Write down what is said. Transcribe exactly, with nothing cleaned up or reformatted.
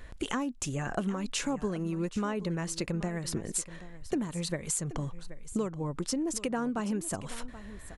The idea of my troubling you with my domestic embarrassments. The matter is very simple. Lord Warburton must get on by himself.